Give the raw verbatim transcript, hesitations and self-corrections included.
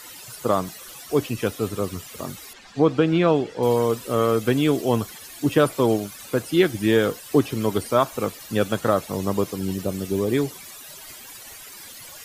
стран. Очень часто из разных стран. Вот Даниил, э, э, Даниил, он участвовал в статье, где очень много соавторов, неоднократно он об этом мне недавно говорил.